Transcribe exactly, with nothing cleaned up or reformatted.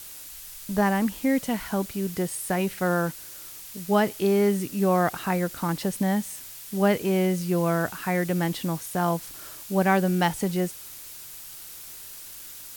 that I'm here to help you decipher what is your higher consciousness, what is your higher dimensional self, what are the messages.